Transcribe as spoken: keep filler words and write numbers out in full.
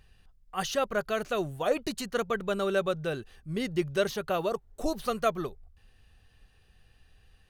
अशा प्रकारचा वाईट चित्रपट बनवल्याबद्दल मी दिग्दर्शकावर खूप संतापलो.